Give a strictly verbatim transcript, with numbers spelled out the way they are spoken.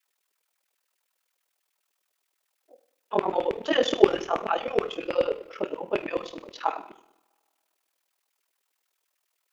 哦，这也是我的想法，因为我觉得可能会没有什么差别。